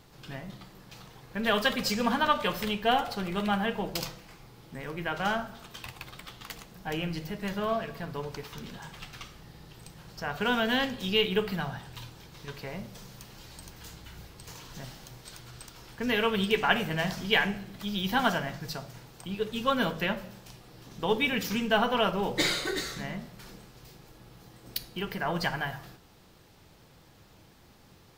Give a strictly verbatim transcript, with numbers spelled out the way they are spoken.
네. 근데 어차피 지금 하나밖에 없으니까 전 이것만 할 거고, 네, 여기다가 아이엠지 탭해서 이렇게 한번 넣어보겠습니다. 자, 그러면은 이게 이렇게 나와요. 이렇게. 네. 근데 여러분 이게 말이 되나요? 이게 안, 이게 이상하잖아요. 그쵸? 이거, 이거는 어때요? 너비를 줄인다 하더라도, 네, 이렇게 나오지 않아요.